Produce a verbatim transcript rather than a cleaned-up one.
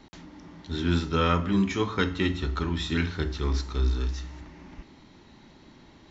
звезда блин че хотеть я карусель хотел сказать